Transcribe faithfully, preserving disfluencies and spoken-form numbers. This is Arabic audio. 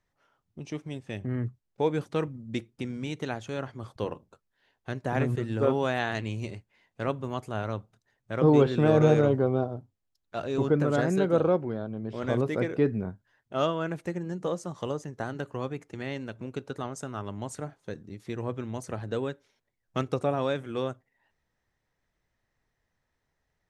ونشوف مين فاهم. امم. فهو بيختار بكمية العشوائية، راح مختارك. فانت عارف اللي بالظبط. هو يعني يا رب ما اطلع، يا رب، يا رب هو ايه اللي اشمعنى وراه انا يا يروح. جماعة؟ اه ايه وانت وكنا مش عايز رايحين تطلع. نجربه يعني، مش وانا خلاص افتكر اكدنا. اه وانا افتكر ان انت اصلا خلاص انت عندك رهاب اجتماعي انك ممكن تطلع مثلا على المسرح، ففي رهاب المسرح دوت. فانت طالع واقف اللي هو